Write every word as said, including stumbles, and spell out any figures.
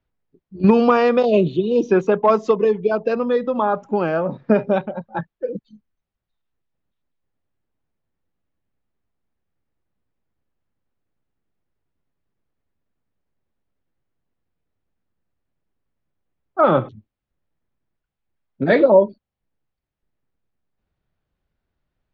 Numa emergência, você pode sobreviver até no meio do mato com ela. Ah, legal.